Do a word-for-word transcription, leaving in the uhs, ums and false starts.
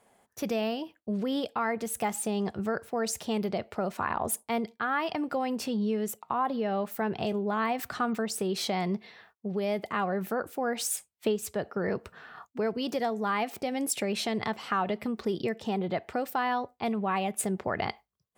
Today, we are discussing VertForce candidate profiles, and I am going to use audio from a live conversation with our VertForce Facebook group, where we did a live demonstration of how to complete your candidate profile and why it's important.